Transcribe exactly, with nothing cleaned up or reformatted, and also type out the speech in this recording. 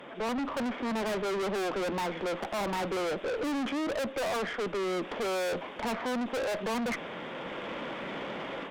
بان کمیسیون قضایی حقوقی مجلس آمده اینجور ادعا شده که کسانی که اقدام به